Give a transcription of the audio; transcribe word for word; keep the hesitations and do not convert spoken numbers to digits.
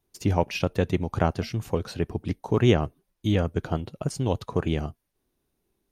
ist die Hauptstadt der Demokratischen Volksrepublik Korea, eher bekannt als Nordkorea.